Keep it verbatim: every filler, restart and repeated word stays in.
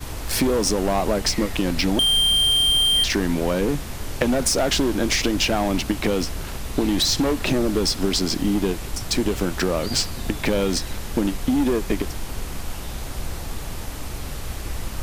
feels a lot like smoking a joint extreme way. And that's actually an interesting challenge, because when you smoke cannabis versus eat it, it's two different drugs. Because when you eat it, it gets